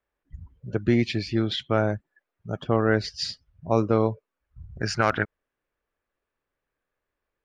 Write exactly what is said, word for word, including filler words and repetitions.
The beach is used by tourists, although is not in